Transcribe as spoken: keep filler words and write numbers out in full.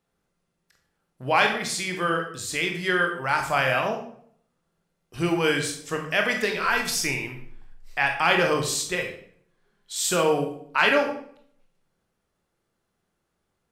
Wide receiver Xavier Raphael, who was, from everything I've seen, at Idaho State. So I don't,